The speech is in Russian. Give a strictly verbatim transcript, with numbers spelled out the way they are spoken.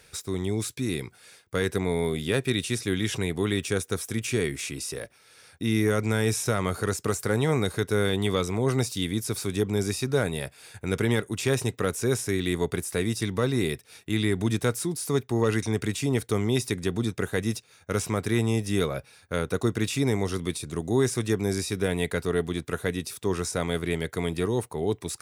что не успеем, поэтому я перечислю лишь наиболее часто встречающиеся. И одна из самых распространенных – это невозможность явиться в судебное заседание. Например, участник процесса или его представитель болеет, или будет отсутствовать по уважительной причине в том месте, где будет проходить рассмотрение дела. Такой причиной может быть другое судебное заседание, которое будет проходить в то же самое время, командировка, отпуск